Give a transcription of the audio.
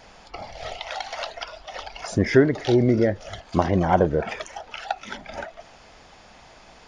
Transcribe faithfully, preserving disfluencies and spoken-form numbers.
dass es eine schöne cremige Marinade wird.